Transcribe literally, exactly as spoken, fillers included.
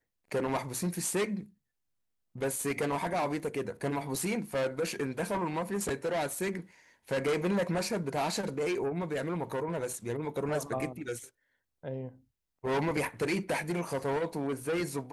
كانوا محبوسين في السجن، بس كانوا حاجة عبيطة كده، كانوا محبوسين فدش دخلوا المافيا سيطروا على السجن. فجايبين لك مشهد بتاع عشر دقايق وهم بيعملوا مكرونة، بس بيعملوا مكرونة اه. سباجيتي اه. بس. ايوه. وهم بيح... طريقة تحضير الخطوات وازاي الظباط